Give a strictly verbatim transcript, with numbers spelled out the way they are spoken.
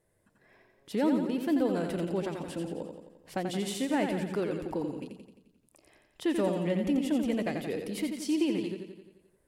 只要努力奋斗呢，就能过上好生活；反之，失败就是个人不够努力。这种人定胜天的感觉，的确激励了一个